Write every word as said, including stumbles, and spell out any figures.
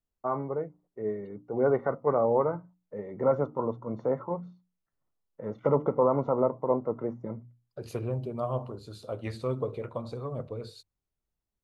hambre. Eh, te voy a dejar por ahora. Eh, gracias por los consejos. Eh, espero que podamos hablar pronto, Cristian. Excelente, no, pues es- aquí estoy, cualquier consejo me puedes